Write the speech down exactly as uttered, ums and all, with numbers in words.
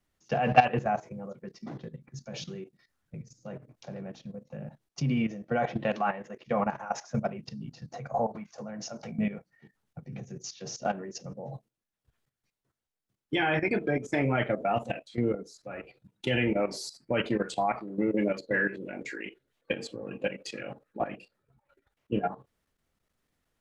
that is asking a little bit too much, I think, especially things like that I mentioned with the T Ds and production deadlines. Like, you don't want to ask somebody to need to take a whole week to learn something new because it's just unreasonable. Yeah, I think a big thing like about that too is like getting those, like you were talking, moving those barriers of entry is really big too. Like, you know,